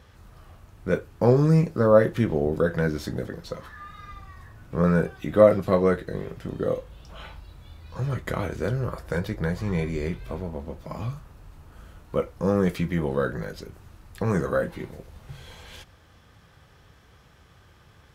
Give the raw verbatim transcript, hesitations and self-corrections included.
that only the right people will recognize the significance of. When the, you go out in public and people go, oh my God, is that an authentic nineteen eighty-eight, blah, blah, blah, blah, blah? But only a few people recognize it. Only the right people.